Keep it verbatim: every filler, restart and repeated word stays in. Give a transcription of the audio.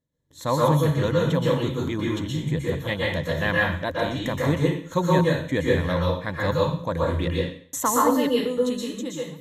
Sáu doanh nghiệp lớn trong lĩnh vực bưu chính chuyển phát nhanh tại Việt Nam đã ký cam kết không nhận chuyển hàng lậu, hàng cấm qua đường bưu điện. Sáu doanh nghiệp bưu chính chuyển